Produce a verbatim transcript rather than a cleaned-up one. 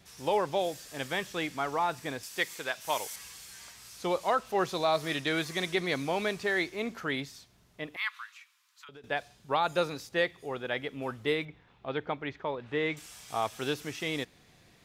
lower volts, and eventually my rod's gonna stick to that puddle. So what arc force allows me to do is it's gonna give me a momentary increase in amperage so that that rod doesn't stick or that I get more dig. Other companies call it dig. Uh, for this machine, it